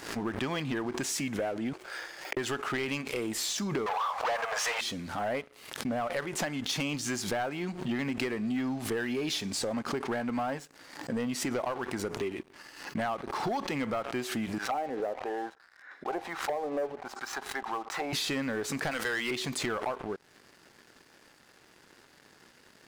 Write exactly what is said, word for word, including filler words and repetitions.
What we're doing here with the seed value is we're creating a pseudo randomization, all right? Now, every time you change this value, you're going to get a new variation. So I'm going to click randomize, and then you see the artwork is updated. Now, the cool thing about this for you designers out there is, what if you fall in love with a specific rotation or some kind of variation to your artwork?